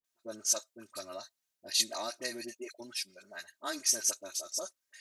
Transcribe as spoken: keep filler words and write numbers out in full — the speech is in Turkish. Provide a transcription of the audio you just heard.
Ben sattığım kanala. Yani şimdi A T V diye konuşmuyorum yani. Hangisine satarsan sat.